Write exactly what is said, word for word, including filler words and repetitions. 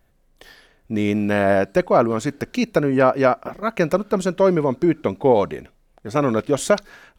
niin tekoäly on sitten kiittänyt ja, ja rakentanut tämmöisen toimivan Python-koodin ja sanonut, että jos sä